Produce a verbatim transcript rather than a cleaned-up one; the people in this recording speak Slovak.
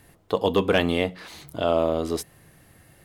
to odobranie zo